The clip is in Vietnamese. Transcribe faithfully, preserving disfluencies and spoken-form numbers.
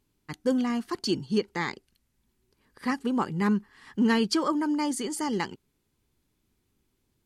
tương lai phát triển hiện tại. Khác với mọi năm, Ngày Châu Âu năm nay diễn ra lặng